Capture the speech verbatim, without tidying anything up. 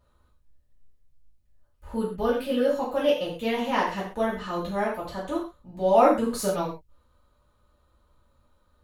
football খেলুৱৈসকলে একেৰাহে আঘাত পোৱাৰ ভাও ধৰাৰ কথাটো বৰ দুখজনক